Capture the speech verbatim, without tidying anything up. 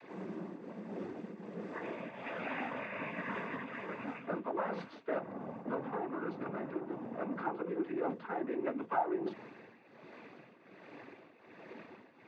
The last step, the timer is connected, and continuity of timing and firings